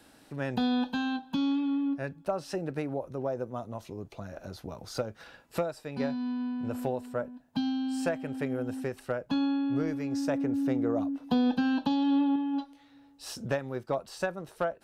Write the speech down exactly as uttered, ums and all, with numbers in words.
I mean, it does seem to be what the way that Martin Knopfler would play it as well. So first finger in the fourth fret, second finger in the fifth fret, moving second finger up. Then we've got seventh fret,